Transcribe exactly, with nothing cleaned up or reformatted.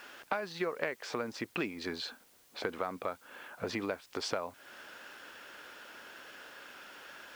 "As your Excellency pleases," said Vampa as he left the cell.